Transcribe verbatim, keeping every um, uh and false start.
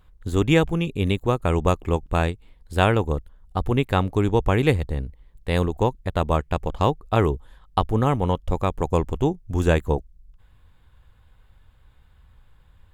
যদি আপুনি এনেকুৱা কাৰোবাক লগ পায় যাৰ লগত আপুনি কাম কৰিব পাৰিলেহেতেন, তেওঁলোকক এটা বাৰ্তা পঠাওক আৰু আপোনাৰ মনত থকা প্ৰকল্পটো বুজাই কওক।